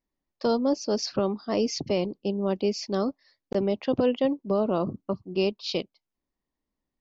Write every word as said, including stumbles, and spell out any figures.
Thomas was from High Spean in what is now the Metropolitan Borough of Gateshead.